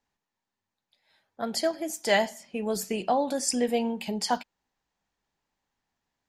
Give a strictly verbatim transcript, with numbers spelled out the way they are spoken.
Until his death, he was the oldest living Kentucky